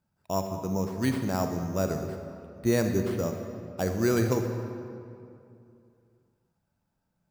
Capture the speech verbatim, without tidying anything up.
off of the most recent album, Letters. Damn good stuff. I really hope